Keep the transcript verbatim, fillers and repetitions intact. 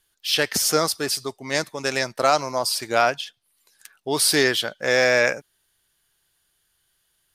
checksums para esse documento quando ele entrar no nosso SIGAD. Ou seja, é,